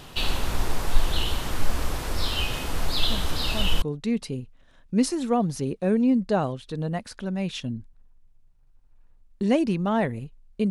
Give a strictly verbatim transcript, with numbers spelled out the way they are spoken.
Conjugal duty. Missus Romsey only indulged in an exclamation. Lady Myrie, in